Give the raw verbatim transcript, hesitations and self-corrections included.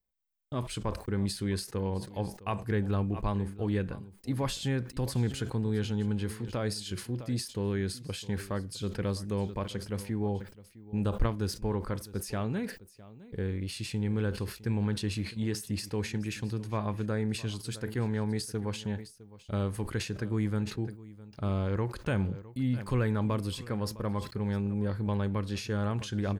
A w przypadku remisu jest to upgrade dla obu panów o jeden. I właśnie to, co mnie przekonuje, że nie będzie Footice czy Footis, to jest właśnie fakt, że teraz do paczek trafiło naprawdę sporo kart specjalnych. Jeśli się nie mylę, to w tym momencie jest ich sto osiemdziesiąt dwa, a wydaje mi się, że coś takiego miało miejsce właśnie w okresie tego eventu rok temu. I kolejna bardzo ciekawa sprawa, którą ja, ja chyba najbardziej się jaram, czyli